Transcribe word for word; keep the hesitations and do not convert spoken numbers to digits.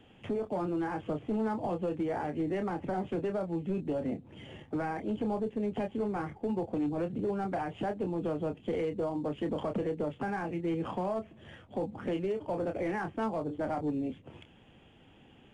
توی قانون اساسیمون هم آزادی عقیده مطرح شده و وجود داره و اینکه ما بتونیم کسی رو محکوم بکنیم، حالا دیگه اونم به اشد مجازات که اعدام باشه به خاطر داشتن عقیده خاص، خب خیلی قابل، یعنی اصلا قابل قبول نیست.